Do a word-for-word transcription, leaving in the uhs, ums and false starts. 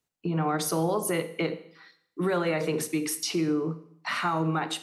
you know, our souls, it, it really, I think, speaks to how much